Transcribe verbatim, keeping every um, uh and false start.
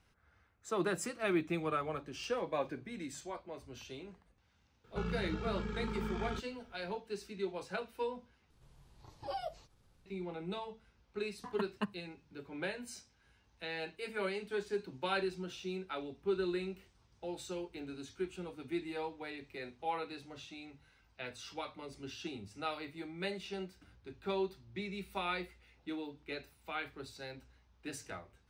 So that's it, everything what I wanted to show about the B D SWAT-MOS machine. Okay, well, thank you for watching. I hope this video was helpful. Anything you want to know, please put it in the comments. And if you're interested to buy this machine, I will put a link also in the description of the video where you can order this machine at SWAT-MOS Machines. Now, if you mentioned the code B D five, you will get five percent discount.